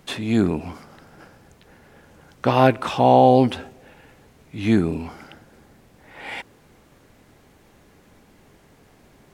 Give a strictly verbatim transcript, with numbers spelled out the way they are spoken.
to you. God called you.